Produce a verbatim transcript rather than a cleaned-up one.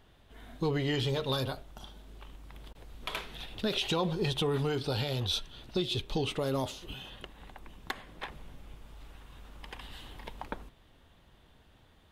We'll be using it later. Next job is to remove the hands. These just pull straight off.